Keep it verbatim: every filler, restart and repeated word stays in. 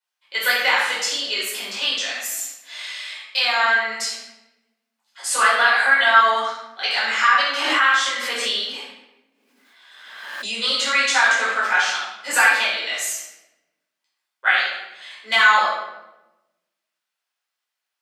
It's like that fatigue is contagious. And so I let her know, like, I'm having compassion fatigue. You need to reach out to a professional because I can't do this. Right? Now,